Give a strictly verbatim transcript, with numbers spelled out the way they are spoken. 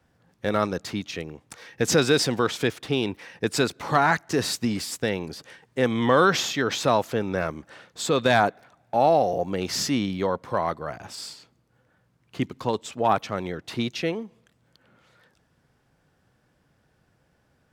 and on the teaching. It says this in verse fifteen. It says, practice these things, immerse yourself in them, so that all may see your progress. Keep a close watch on your teaching.